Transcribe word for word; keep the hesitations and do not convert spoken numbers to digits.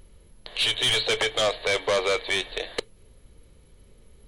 четыреста пятнадцатая база, ответьте.